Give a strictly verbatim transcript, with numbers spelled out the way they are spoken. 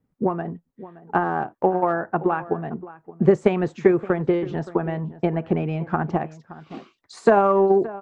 woman uh, or a Black woman. The same is true for Indigenous women in the Canadian context. So